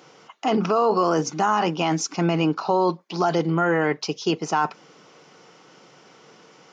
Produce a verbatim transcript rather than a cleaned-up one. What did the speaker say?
And Vogel is not against committing cold-blooded murder to keep his operation.